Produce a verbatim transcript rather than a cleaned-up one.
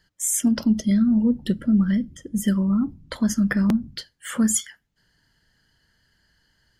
cent trente et un route de Pommerette, zéro un, trois cent quarante Foissiat